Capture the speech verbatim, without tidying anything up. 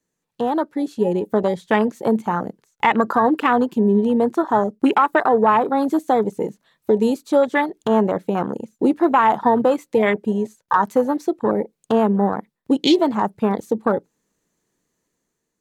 and appreciated for their strengths and talents. At Macomb County Community Mental Health, we offer a wide range of services for these children and their families. We provide home-based therapies, autism support, and more. We even have parent support.